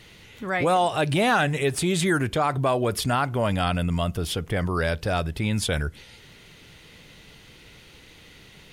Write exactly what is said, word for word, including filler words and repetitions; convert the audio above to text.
Right. Well, again, it's easier to talk about what's not going on in the month of September at uh, the Teen Center.